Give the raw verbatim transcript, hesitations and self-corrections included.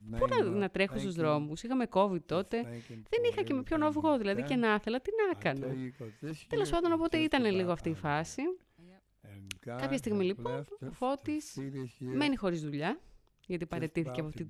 Ναι, πού να, να τρέχω στους δρόμους, είχαμε COVID τότε, δεν είχα και με ποιον να βγω, δηλαδή και να ήθελα, τι να κάνω. Τέλος πάντων, οπότε ήταν λίγο αυτή η φάση. Κάποια στιγμή λοιπόν ο Φώτης μένει χωρίς δουλειά, γιατί παραιτήθηκε από αυτή